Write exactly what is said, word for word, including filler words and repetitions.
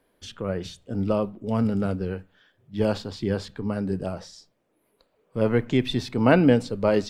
Jesus Christ, and love one another just as he has commanded us. Whoever keeps his commandments abides